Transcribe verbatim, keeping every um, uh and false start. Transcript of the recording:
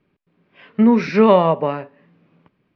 ну жаба